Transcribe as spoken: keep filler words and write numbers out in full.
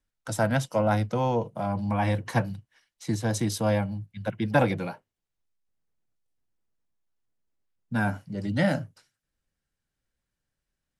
Kesannya sekolah itu, eee, melahirkan siswa-siswa yang pintar-pintar gitulah. Nah, jadinya